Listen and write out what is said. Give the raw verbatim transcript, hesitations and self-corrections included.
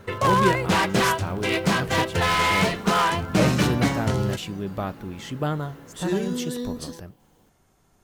Obie armie stały naprzeciwko, dobrze natarły na siły Batu i Shibana, starając się z powrotem